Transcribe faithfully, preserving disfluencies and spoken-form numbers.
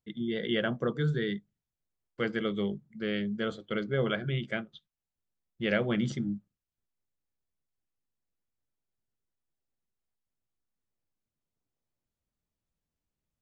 y, y eran propios de, pues, de los, do- de, de los actores de doblaje mexicanos. Y era buenísimo.